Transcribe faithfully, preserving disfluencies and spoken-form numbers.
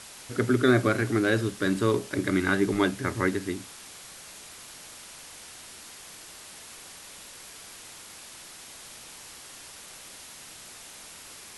¿Qué película me puedes recomendar de suspenso encaminada así como el terror y así?